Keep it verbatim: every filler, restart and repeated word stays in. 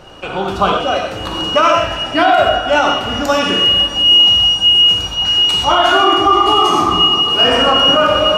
Hold it tight. Got it! Got it! Yeah, we can land it. Alright, move, move, move! Nice enough, good.